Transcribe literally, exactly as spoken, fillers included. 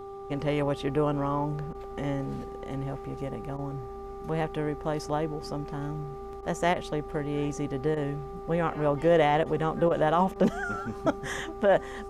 Can tell you what you're doing wrong and, and help you get it going. We have to replace labels sometimes. That's actually pretty easy to do. We aren't real good at it. We don't do it that often. but,